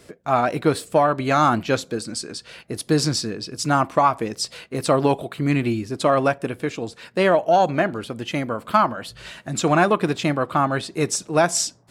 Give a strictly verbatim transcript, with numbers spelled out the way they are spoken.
Uh, it goes far beyond just businesses. It's businesses, it's nonprofits, it's our local communities, it's our elected officials. They are all members of the Chamber of Commerce. And so when I look at the Chamber of Commerce, it's less